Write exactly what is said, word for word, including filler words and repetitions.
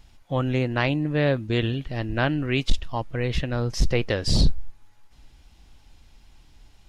Only nine were built and none reached operational status.